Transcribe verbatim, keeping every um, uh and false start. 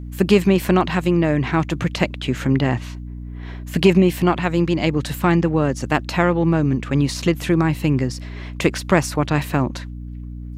Forgive me for not having known how to protect you from death. Forgive me for not having been able to find the words at that terrible moment when you slid through my fingers to express what I felt.